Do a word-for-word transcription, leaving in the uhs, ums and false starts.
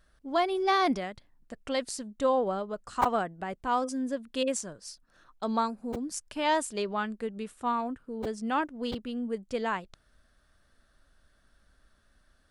When he landed, the cliffs of Dover were covered by thousands of gazers, among whom scarcely one could be found who was not weeping with delight.